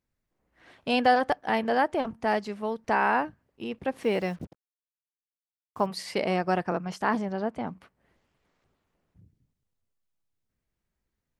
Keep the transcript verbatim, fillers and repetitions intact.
E ainda dá, ainda dá tempo, tá? De voltar e ir pra feira. Como se, é, agora acaba mais tarde, ainda dá tempo.